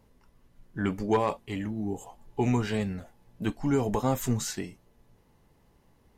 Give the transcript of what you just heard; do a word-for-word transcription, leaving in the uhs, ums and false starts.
Le bois est lourd, homogène, de couleur brun foncé.